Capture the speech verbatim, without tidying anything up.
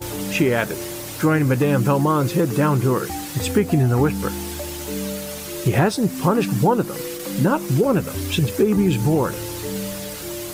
she added, drawing Madame Valmont's head down to her and speaking in a whisper. He hasn't punished one of them, not one of them, since baby was born.